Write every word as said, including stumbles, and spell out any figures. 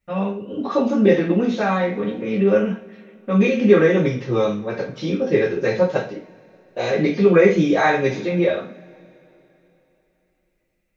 Nó cũng không phân biệt được đúng hay sai, có những cái đứa nó nghĩ cái điều đấy là bình thường và thậm chí có thể là tự giải thoát thật ý. Đấy, đến cái lúc đấy thì ai là người chịu trách nhiệm?